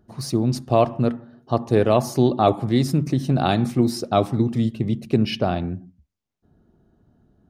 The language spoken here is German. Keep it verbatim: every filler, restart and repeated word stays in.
Diskussionspartner hatte Russell auch wesentlichen Einfluss auf Ludwig Wittgenstein.